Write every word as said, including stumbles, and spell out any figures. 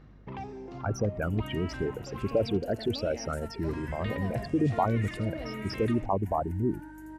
I sat down with Joyce Davis, a professor of exercise science here at Elon and an expert in biomechanics, to study how the body moved.